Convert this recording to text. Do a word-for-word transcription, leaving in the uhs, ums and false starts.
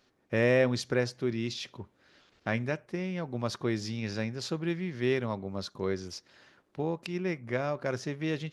É um expresso turístico. Ainda tem algumas coisinhas, ainda sobreviveram algumas coisas. Pô, que legal, cara. Você vê, a gente